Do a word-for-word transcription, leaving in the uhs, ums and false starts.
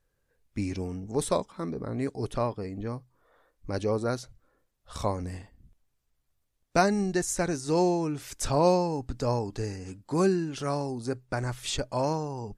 بیرون. وثاق هم به معنی اتاق، اینجا مجاز از خانه. بند سر زلف تاب داده، گل راز بنفش آب